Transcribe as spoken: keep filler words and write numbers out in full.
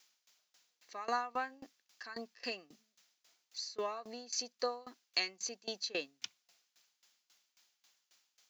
Fjallraven Kanken, Suavecito and City Chain.